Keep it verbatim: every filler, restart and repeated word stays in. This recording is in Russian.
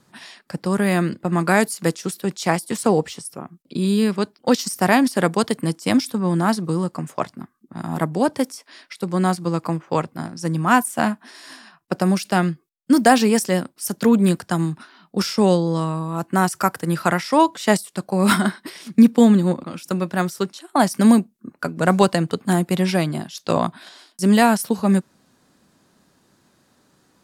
которые помогают себя чувствовать частью сообщества. И вот очень стараемся работать над тем, чтобы у нас было комфортно работать, чтобы у нас было комфортно заниматься, потому что, ну, даже если сотрудник там ушел от нас как-то нехорошо, к счастью, такого не помню, чтобы прям случалось, но мы как бы работаем тут на опережение, что земля слухами